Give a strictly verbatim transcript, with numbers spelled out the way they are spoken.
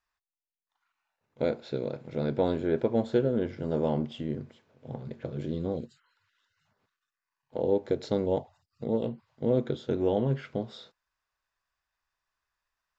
Ouais, c'est vrai. J'en ai pas, je l'ai pas pensé là, mais je viens d'avoir un petit, un petit un éclair de génie, non. Oh, quatre cinq grands. Ouais, ouais, quatre cinq grands max, je pense.